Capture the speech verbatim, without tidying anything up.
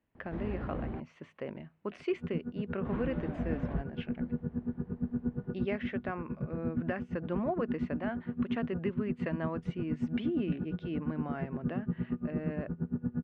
Де є халатність в системі? От сісти і проговорити це з менеджерами. І якщо там е, вдасться домовитися, да, почати дивитися на оці збії, які ми маємо, да, е,